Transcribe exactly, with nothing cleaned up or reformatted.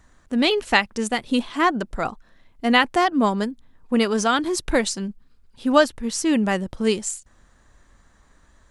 The main fact is that he had the pearl, and at that moment, when it was on his person, he was pursued by the police.